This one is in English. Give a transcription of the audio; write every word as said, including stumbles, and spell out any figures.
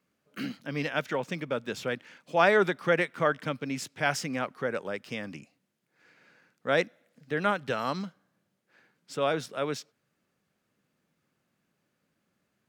I mean, after all, think about this, right? Why are the credit card companies passing out credit like candy? Right? They're not dumb. So I was I was